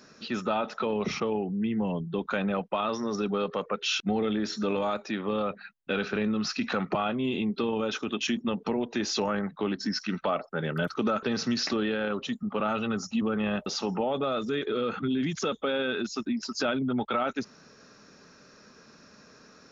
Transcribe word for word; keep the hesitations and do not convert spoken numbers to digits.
izdatkov šel mimo dokaj neopazno, zdaj bodo pa pač morali sodelovati v referendumski kampanji in to več kot očitno proti svojim koalicijskim partnerjem. Ne? Tako da v tem smislu je očitno poraženec Gibanje Svoboda. Zdaj, Levica pa je in Socialni demokrati